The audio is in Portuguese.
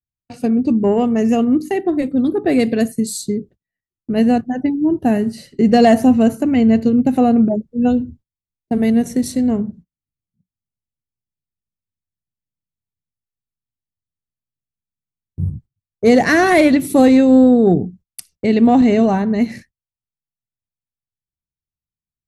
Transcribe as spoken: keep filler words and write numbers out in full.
Foi muito boa, mas eu não sei por que que eu nunca peguei pra assistir. Mas eu até tenho vontade. E The Last of Us também, né? Todo mundo tá falando bem, mas eu também não assisti, não. Ele, ah, ele foi o. Ele morreu lá, né?